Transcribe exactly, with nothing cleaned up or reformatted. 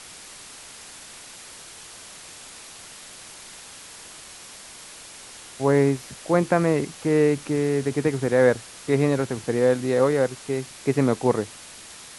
Pues cuéntame qué, qué, de qué te gustaría ver, qué género te gustaría ver el día de hoy, a ver qué, qué se me ocurre.